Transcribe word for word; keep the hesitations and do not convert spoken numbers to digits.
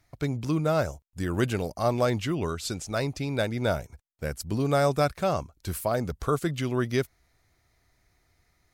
Shopping Blue Nile, the original online jeweler since nineteen ninety-nine. That's Blue Nile dot com to find the perfect jewelry gift.